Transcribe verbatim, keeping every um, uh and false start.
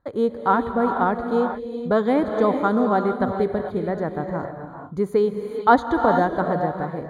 ایک آٹھ بائی آٹھ کے بغیر چوخانوں والے تختے پر کھیلا جاتا تھا جسے اشٹپدا کہا جاتا ہے۔